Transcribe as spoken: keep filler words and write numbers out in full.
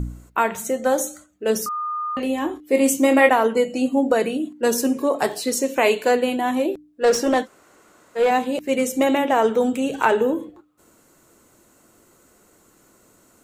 आठ से दस लहसुन लिया। फिर इसमें मैं डाल देती हूँ बरी। लहसुन को अच्छे से फ्राई कर लेना है। लहसुन गया है। फिर इसमें मैं डाल दूंगी आलू।